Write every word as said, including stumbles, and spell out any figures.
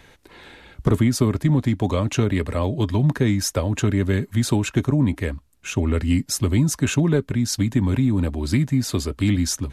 Profesor Timotej Pogačar je bral odlomke iz Tavčarjeve Visoške kronike. Šolarji slovenske šole pri Sveti Mariji v Nebozeti so zapeli slovensko.